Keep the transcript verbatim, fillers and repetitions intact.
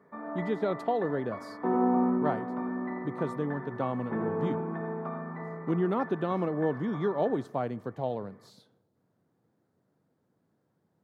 You just got to tolerate us. Right. Because they weren't the dominant worldview. When you're not the dominant worldview, you're always fighting for tolerance.